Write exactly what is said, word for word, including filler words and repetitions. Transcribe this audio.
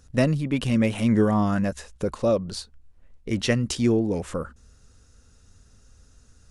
Then he became a hanger-on at the clubs, a genteel loafer.